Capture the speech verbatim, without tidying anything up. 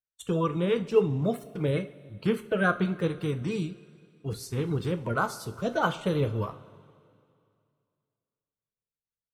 Store ने जो मुफ्त में गिफ्ट रैपिंग करके दी, उससे मुझे बड़ा सुखद आश्चर्य हुआ।